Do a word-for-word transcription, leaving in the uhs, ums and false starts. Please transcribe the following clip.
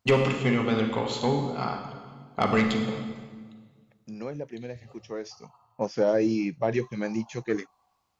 Yo prefiero Better Call Saul a, a Breaking Bad. No es la primera vez que escucho esto. O sea, hay varios que me han dicho que les